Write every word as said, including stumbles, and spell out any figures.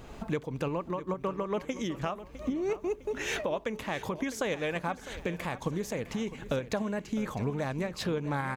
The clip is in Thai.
เดี๋ยวผมจะลดลดลดลดลดลดให้อีกครับบอกว่าเป็นแขกคนพิเศษเลยนะครับเป็นแขกคนพิเศษที่เออเจ้าหน้าที่ของโรงแรมเนี่ยเชิญมา